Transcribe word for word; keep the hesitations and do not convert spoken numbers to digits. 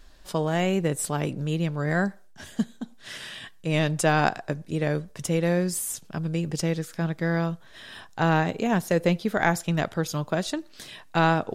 filet that's like medium rare. And, uh, you know, potatoes. I'm a meat and potatoes kind of girl. Uh, yeah. So thank you for asking that personal question. Uh,